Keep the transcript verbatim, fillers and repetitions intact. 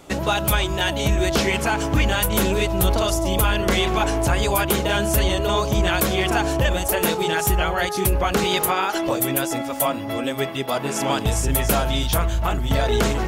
Bad mind not deal with traitor. We not deal with no thirsty man raper. Tell you what he done, say you know he not gator. Let me tell you, we not sit and write tune on paper. Boy, we not sing for fun, rolling with the baddest man. This is our legion, and we are the